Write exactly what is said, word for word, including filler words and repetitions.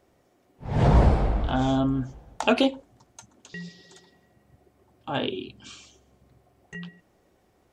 Um, okay. I...